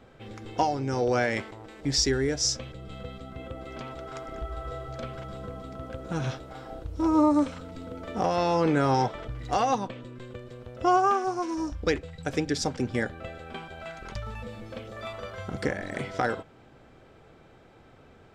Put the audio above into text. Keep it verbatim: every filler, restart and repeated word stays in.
Oh, no way. You serious? Uh, oh, oh, no. Oh! Oh! Wait, I think there's something here. Okay, fire.